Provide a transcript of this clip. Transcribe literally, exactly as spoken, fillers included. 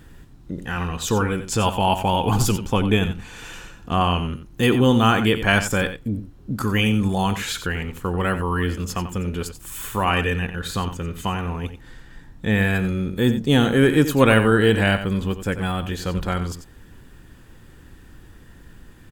I don't know, sorted itself off while it wasn't plugged in. Um, it will not get past that green launch screen for whatever reason. Something just fried in it or something finally. And, it, you know, it, it's whatever. It happens with technology sometimes.